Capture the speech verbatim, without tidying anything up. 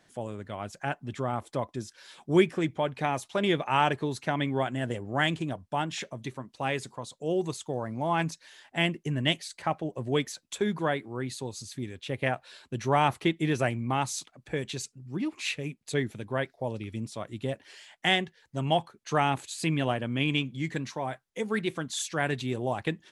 Follow the guys at the Draft Doctors weekly podcast. Plenty of articles coming right now. They're ranking a bunch of different players across all the scoring lines. And in the next couple of weeks, two great resources for you to check out. The Draft Kit, it is a must purchase, real cheap too for the great quality of insight you get. And the Mock Draft Simulator, meaning you can try every different strategy you like. And